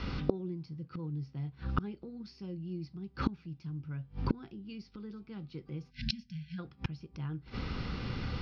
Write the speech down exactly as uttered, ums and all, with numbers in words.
all into the corners there. I also use my coffee tamperer, quite a useful little gadget this, just to help press it down.